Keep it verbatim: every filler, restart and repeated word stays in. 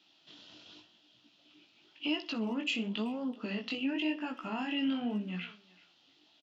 Это очень долго, это Юрий Гагарин умер.